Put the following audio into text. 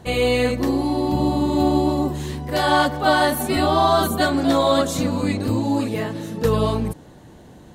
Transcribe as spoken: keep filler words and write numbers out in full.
Бегу, как по звездам ночью уйду я в дом.